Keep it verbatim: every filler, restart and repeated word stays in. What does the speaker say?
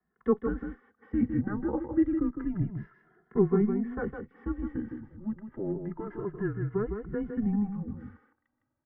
Doctors say the number of medical clinics providing such services would fall because of the revised licensing rules.